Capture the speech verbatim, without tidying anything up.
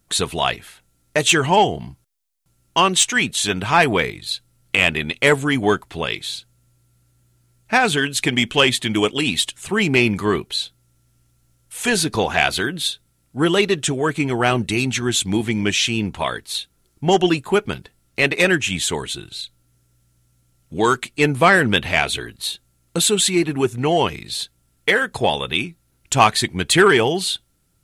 of life, at your home, on streets and highways, and in every workplace. Hazards can be placed into at least three main groups. Physical hazards, related to working around dangerous moving machine parts, mobile equipment, and energy sources. Work environment hazards, associated with noise, air quality, toxic materials,